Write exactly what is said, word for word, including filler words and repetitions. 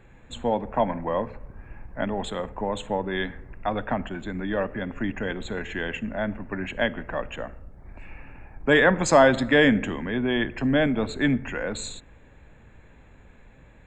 for the Commonwealth, and also, of course, for the other countries in the European Free Trade Association and for British agriculture. They emphasized again to me the tremendous interest